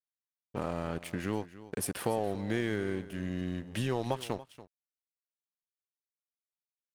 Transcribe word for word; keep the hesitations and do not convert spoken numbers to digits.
Bah, tu joues. Et cette fois, on met euh, du billet en marchand.